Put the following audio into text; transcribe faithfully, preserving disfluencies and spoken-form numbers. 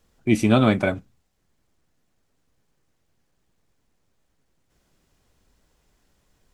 Y si no, no entran.